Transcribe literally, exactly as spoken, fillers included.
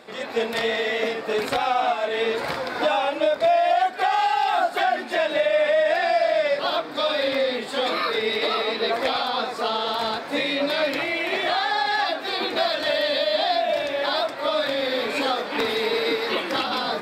जितने थे सारे जान बेटा सर चले, अब कोई शबीर का साथी नहीं है दिल डले, अब कोई शबीर का